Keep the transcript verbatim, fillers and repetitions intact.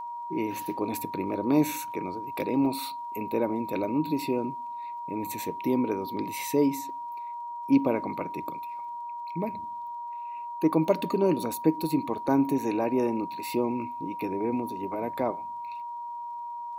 este, con este primer mes que nos dedicaremos enteramente a la nutrición en este septiembre de dos mil dieciséis y para compartir contigo. Bueno, te comparto que uno de los aspectos importantes del área de nutrición y que debemos de llevar a cabo